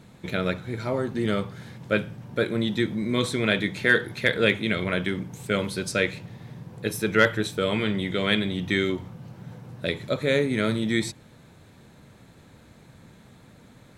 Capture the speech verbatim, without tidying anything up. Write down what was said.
kind of like, hey, how are, you know, but but when you do, mostly when I do care, care like, you know, when I do films, it's like, it's the director's film, and you go in and you do, like, okay, you know, and you do